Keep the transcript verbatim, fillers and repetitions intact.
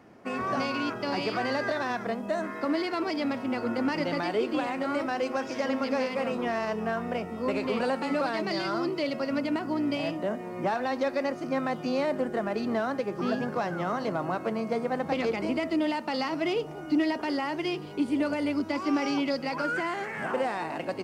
Negrito, hay ¿eh? que ponerlo a trabajar pronto. ¿Cómo le vamos a llamar Fina Gundemar? Gundemar igual, ¿no? Gundemar igual que ya le hemos cogido cariño al nombre. De que cumpla los cinco años. Llámale Gunde, le podemos llamar Gunde. Ya hablo yo con el señor Matías de Ultramarino, de que cumpla sí. cinco años. Le vamos a poner ya a llevar los paquetes. Pero Candida, tú no la palabres, tú no la palabres. Y si luego le gustase marinero otra cosa. Pero,